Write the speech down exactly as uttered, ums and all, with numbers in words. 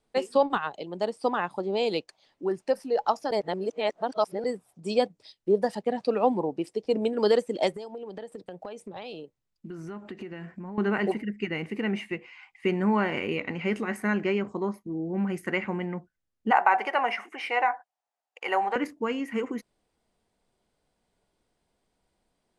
السمعه المدارس سمعه، خدي بالك. والطفل اصلا لما لسه يتعرف المدارس ديت بيفضل فاكرها طول عمره، بيفتكر مين المدرس الاذى ومين المدرس اللي كان كويس معاه. بالظبط كده، ما هو ده بقى الفكره في كده، الفكره مش في في ان هو يعني هيطلع السنه الجايه وخلاص وهم هيستريحوا منه. لا، بعد كده ما يشوفوه في الشارع، لو مدرس كويس هيقفوا